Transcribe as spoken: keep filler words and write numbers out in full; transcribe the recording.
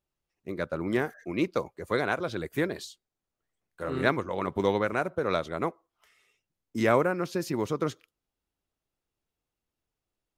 en Cataluña un hito, que fue ganar las elecciones. Que lo olvidamos, luego no pudo gobernar, pero las ganó. Y ahora no sé si vosotros